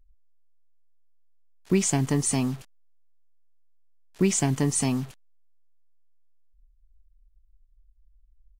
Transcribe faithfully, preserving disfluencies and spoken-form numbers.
Resentencing. Resentencing.